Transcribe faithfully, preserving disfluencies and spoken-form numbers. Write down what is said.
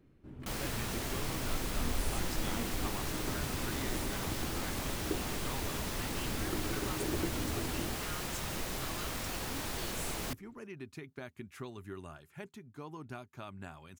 If you're ready to take back control of your life, head to Golo dot com now and